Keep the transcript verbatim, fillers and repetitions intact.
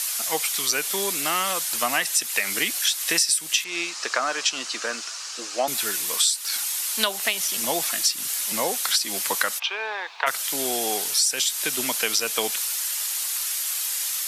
Общо взето на дванайсети септември ще се случи така нареченият ивент Wanderlust. Много фенси. Много фенси. Много красиво плакатче. Както сещате, думата е взета от